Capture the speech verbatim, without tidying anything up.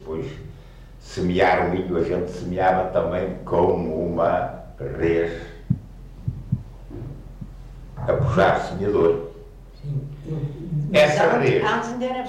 Pois semear o milho, a gente semeava também como uma res a puxar semeador. Sim. Essa res,